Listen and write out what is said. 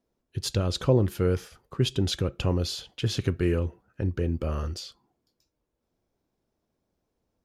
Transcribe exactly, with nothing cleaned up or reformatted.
It stars Colin Firth, Kristen Scott Thomas, Jessica Biel, and Ben Barnes.